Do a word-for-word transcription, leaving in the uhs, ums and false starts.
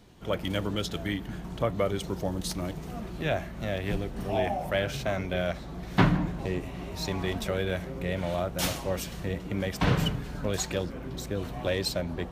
Like he never missed a beat. Talk about his performance tonight. Yeah, yeah, he looked really fresh, and uh, he, he seemed to enjoy the game a lot. And of course, he, he makes those really skilled, skilled plays and big